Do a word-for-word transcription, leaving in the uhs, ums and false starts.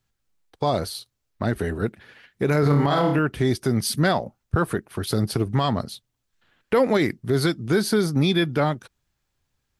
Plus, my favorite, it has a milder taste and smell, perfect for sensitive mamas. Don't wait. Visit this is needed dot com.